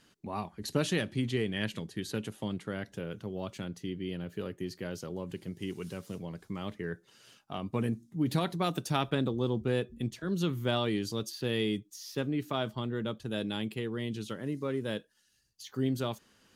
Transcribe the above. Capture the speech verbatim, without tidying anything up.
Wow, especially at P G A National too. Such a fun track to to watch on T V, and I feel like these guys that love to compete would definitely want to come out here. Um, but in, we talked about the top end a little bit in terms of values. Let's say seventy-five hundred up to that nine K range. Is there anybody that screams off